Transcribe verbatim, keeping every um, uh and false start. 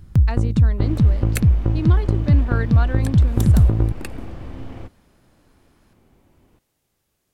As he turned into it, he might have been heard muttering to himself.